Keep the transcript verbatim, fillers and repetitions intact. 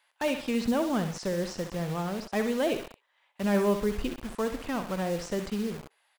I accuse no one, sir, said Danglars. I relate, and I will repeat before the count what I have said to you.